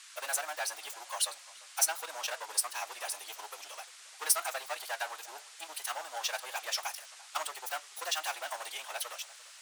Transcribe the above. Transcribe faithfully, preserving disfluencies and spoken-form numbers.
و به نظر من در زندگی فروغ کارساز بود. اصلا خود معاشرت با گلستان تحولی در زندگی فروغ به وجود آورد. گلستان اولین کاری که کرد در مورد فروغ این بود که تمام معاشرت‌های قبلی‌اش را قطع کرد. همونطور که گفتم خودش هم تقریبا آمادگی این حالت را داشت.